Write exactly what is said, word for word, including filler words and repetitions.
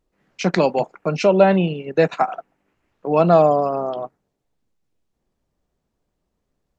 بشكل او باخر. فان شاء الله يعني ده يتحقق. وانا